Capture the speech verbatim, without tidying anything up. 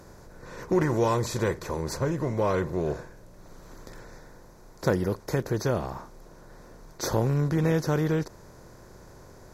우리 왕실의 경사이고 말고. 자, 이렇게 되자 정빈의 자리를